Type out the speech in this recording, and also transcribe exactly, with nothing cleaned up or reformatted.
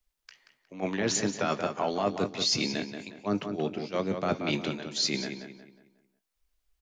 Uma mulher sentada ao lado da piscina enquanto o outro joga badminton na piscina.